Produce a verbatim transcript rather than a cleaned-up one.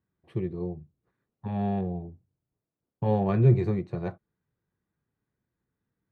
목소리도. 어. 어 완전 개성 있잖아요.